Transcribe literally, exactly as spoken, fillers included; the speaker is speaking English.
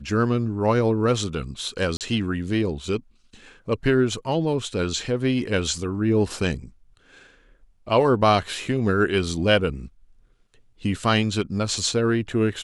German royal residence, as he reveals it, appears almost as heavy as the real thing. Auerbach's humor is leaden. He finds it necessary to express